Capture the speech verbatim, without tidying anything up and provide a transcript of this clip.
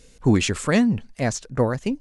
"Who is your friend?" asked Dorothy.